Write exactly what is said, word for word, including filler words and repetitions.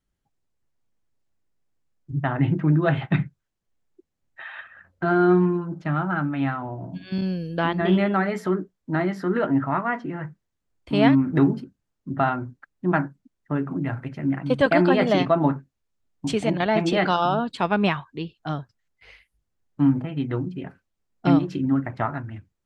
Giờ đến thú nuôi. Ừm, chó và mèo. Ừm, đoán nói Nếu đi. nói đến số nói đến số lượng thì khó quá chị ơi. Thế á? Ừm, đúng chị. Vâng, nhưng mà thôi cũng được, cái chấp nhận Thế đi. thôi cứ Em nghĩ coi là như chị là có một. chị sẽ nói em là em nghĩ chị là có chó và mèo đi. Ờ. ừm, thế thì đúng chị ạ. Em ờ nghĩ chị nuôi cả chó cả mèo.